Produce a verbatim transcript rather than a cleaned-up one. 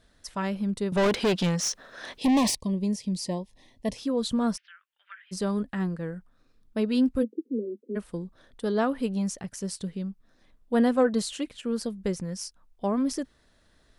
satisfy him to avoid Higgins. He must convince himself that he was master over his own anger, by being particularly careful to allow Higgins access to him whenever the strict rules of business or Missus